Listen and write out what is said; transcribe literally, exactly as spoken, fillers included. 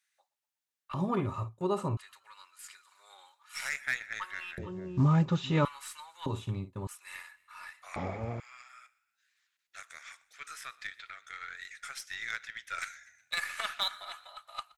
青森の八甲田山っていうところなんですけれども、はいはいはいはいはい。毎年あのスノーボードしに行ってますね。ああ、なんか八甲田山っていうとなんかかつて映画で見た